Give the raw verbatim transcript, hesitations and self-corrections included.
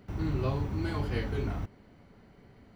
อืมแล้วไม่โอเคขึ้นอ่ะ